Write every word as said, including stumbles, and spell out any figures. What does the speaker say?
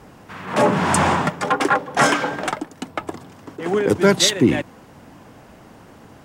At that speed,